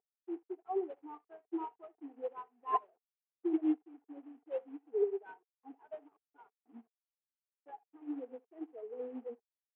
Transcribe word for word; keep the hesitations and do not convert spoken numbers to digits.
Çünkü only a small, small portion of your body diet. Too many foods may be taken to your body, and other health problems. That time is essential when you just